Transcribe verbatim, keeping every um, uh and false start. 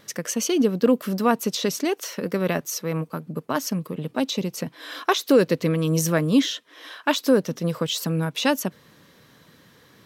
Как соседи вдруг в двадцать шесть лет говорят своему как бы пасынку или падчерице: «А что это ты мне не звонишь? А что это ты не хочешь со мной общаться?»